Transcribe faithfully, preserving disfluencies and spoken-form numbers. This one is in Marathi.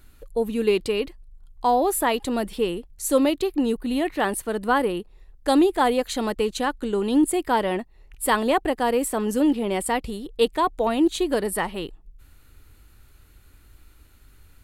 ओव्ह्युलेटेड ऑओसाइटमध्ये सोमेटिक न्यूक्लियर ट्रान्सफरद्वारे कमी कार्यक्षमतेच्या क्लोनिंगचे कारण चांगल्या प्रकारे समजून घेण्यासाठी एका पॉईंटची गरज आहे.